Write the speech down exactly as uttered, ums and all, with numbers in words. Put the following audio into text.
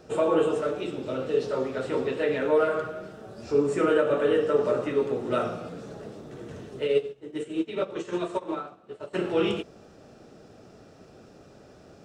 Os favores do franquismo para ter esta ubicación que ten agora soluciona a papeleta o Partido Popular. En definitiva, pois é unha forma de facer política